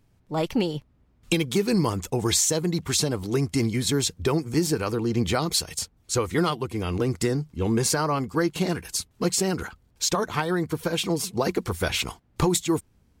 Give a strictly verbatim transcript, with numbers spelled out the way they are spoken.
Like me. In a given month, over seventy percent of LinkedIn users don't visit other leading job sites. So if you're not looking on LinkedIn, you'll miss out on great candidates like Sandra. Start hiring professionals like a professional. Post your